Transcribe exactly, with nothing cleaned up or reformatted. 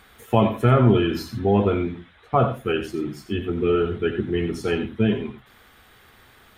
Font families more than typefaces, even though they could mean the same thing.